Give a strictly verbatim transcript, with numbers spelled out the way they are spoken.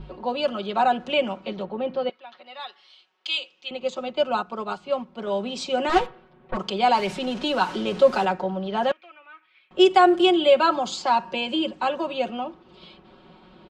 Gobierno llevar al Pleno el documento del Plan General, que tiene que someterlo a aprobación provisional, porque ya la definitiva le toca a la comunidad autónoma, y también le vamos a pedir al Gobierno